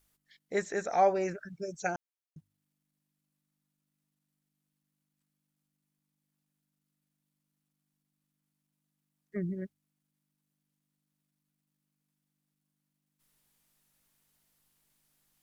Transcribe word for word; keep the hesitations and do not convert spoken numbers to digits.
It's it's always a good time. Mhm.